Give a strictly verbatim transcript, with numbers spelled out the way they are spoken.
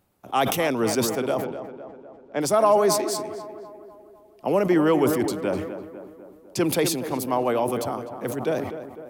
I can't resist the devil. And it's not always easy. I want to be real with you today. Temptation comes my way all the time, every day.